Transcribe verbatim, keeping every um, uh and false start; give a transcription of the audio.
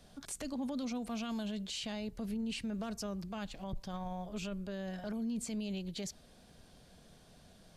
Z tego powodu, że uważamy, że dzisiaj powinniśmy bardzo dbać o to, żeby rolnicy mieli gdzie